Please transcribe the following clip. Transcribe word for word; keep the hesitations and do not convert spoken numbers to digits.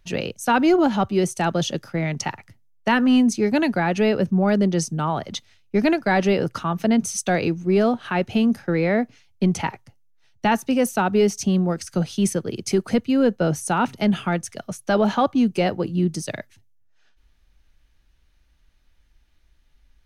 Sabio will help you establish a career in tech. That means you're going to graduate with more than just knowledge. You're going to graduate with confidence to start a real high-paying career in tech. That's because Sabio's team works cohesively to equip you with both soft and hard skills that will help you get what you deserve.